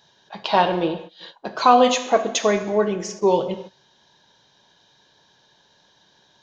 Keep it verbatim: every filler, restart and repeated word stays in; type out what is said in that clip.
Academy, a college preparatory boarding school in